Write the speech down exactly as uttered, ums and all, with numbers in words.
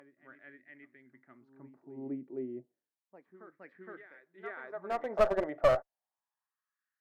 where anything becomes completely like, per- like perfect. Yeah, yeah, nothing's ever, nothing's ever going to be perfect.